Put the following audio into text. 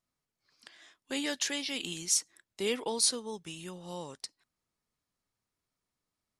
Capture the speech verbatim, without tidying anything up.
Where your treasure is, there also will be your heart.